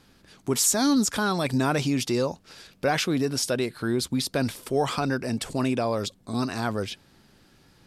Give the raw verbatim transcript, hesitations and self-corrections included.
which sounds kind of like not a huge deal, but actually we did the study at Cruise. We spend four hundred twenty dollars on average